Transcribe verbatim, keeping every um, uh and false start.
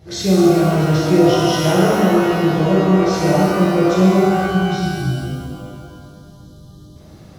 Acción de la gestió social en el sector comercial con